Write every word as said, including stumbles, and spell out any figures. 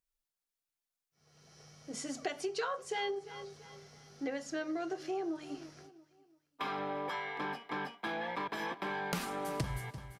This is Betsy Johnson, newest member of the family.